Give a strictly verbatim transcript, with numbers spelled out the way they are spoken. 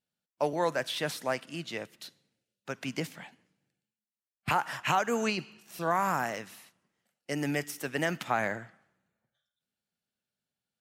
a world that's just like Egypt, but be different? How, how do we thrive in the midst of an empire